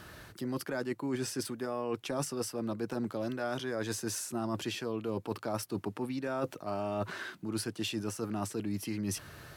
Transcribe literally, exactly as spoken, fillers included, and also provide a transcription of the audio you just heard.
Tím moc krát děkuju, že jsi udělal čas ve svém nabitém kalendáři a že jsi s náma přišel do podcastu popovídat a budu se těšit zase v následujících měsících.